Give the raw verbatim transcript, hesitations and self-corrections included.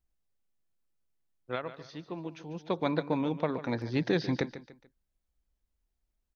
Claro que sí, con mucho gusto. Cuenta conmigo para lo que necesites. ¿En qué te